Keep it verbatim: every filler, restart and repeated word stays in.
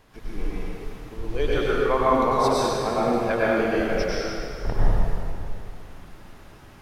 who later become concept of heavenly nature.